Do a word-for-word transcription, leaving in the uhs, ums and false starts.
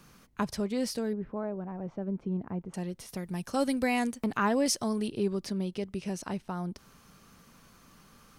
I've told you the story before. When I was seventeen, I decided to start my clothing brand, and I was only able to make it because I found